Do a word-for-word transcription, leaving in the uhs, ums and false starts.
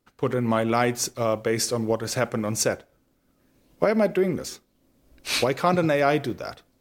put in my lights uh, based on what has happened on set. Why am I doing this? Why can't an A I do that?